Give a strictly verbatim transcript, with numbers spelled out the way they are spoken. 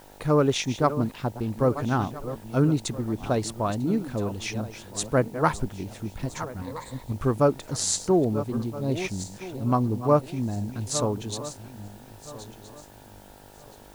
coalition government had been broken up, only to be replaced by a new coalition, spread rapidly through Petrograd and provoked a storm of indignation among the working men and soldiers.